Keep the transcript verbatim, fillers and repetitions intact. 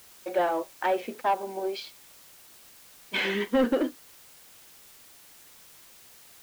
Legal. Aí ficávamos...